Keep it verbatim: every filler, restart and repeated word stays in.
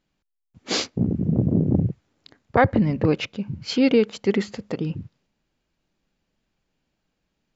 папины дочки серия четыреста три